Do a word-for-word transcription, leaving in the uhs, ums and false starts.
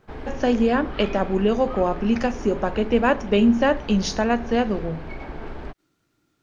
Nabigatzailea eta bulegoko aplikazio pakete bat behintzat instalatzea dugu.